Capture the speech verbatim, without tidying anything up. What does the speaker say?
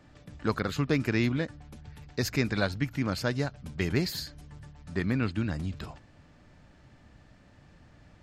Lo que resulta increíble es que entre las víctimas haya bebés de menos de un añito.